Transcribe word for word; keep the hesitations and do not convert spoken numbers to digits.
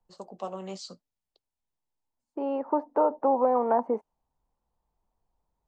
ocupado en eso. Sí, justo tuve una sesión